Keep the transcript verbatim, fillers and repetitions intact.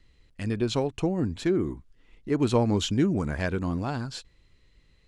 And it is all torn, too. It was almost new when I had it on last.